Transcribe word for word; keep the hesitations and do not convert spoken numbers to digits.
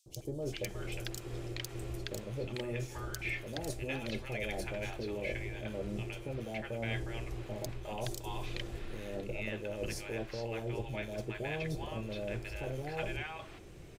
If we merge that, merge it. It's going to hit merge. merge. And now it's really going to cut it out back to you. I'm going to turn the background uh, off. off. And, and I'm going to go ahead and select all the lines with my magic wand. I'm going to cut it out.